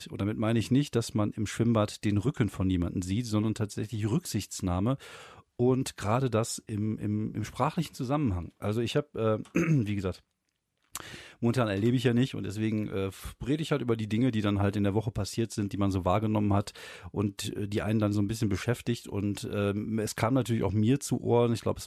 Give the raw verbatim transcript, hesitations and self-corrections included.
Und damit meine ich nicht, dass man im Schwimmbad den Rücken von jemandem sieht, sondern tatsächlich Rücksichtsnahme. Und gerade das im, im, im sprachlichen Zusammenhang. Also ich habe, äh, wie gesagt, momentan erlebe ich ja nicht und deswegen äh, rede ich halt über die Dinge, die dann halt in der Woche passiert sind, die man so wahrgenommen hat und äh, die einen dann so ein bisschen beschäftigt und ähm, es kam natürlich auch mir zu Ohren, ich glaube,